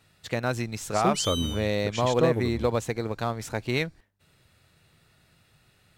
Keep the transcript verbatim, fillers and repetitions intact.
אשכנזי נשרף, ומאור לוי לא בסגל בכמה משחקים.